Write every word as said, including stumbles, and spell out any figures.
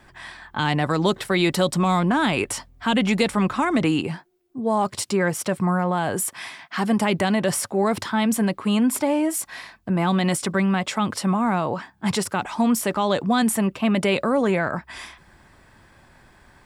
I never looked for you till tomorrow night. How did you get from Carmody? Walked, dearest of Marillas. Haven't I done it a score of times in the Queen's days? The mailman is to bring my trunk tomorrow. I just got homesick all at once and came a day earlier.